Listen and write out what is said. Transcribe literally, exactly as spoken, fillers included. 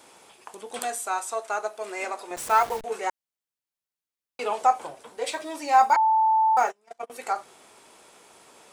Quando começar a soltar da panela, começar a borbulhar, o pirão tá pronto. Deixa cozinhar a farinha para não ficar